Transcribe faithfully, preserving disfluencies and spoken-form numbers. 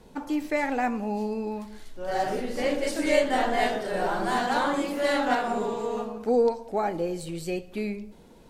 Quand il fait l'amour, la rue s'est essuyée d'Annette en allant y faire l'amour. Pourquoi les usais-tu?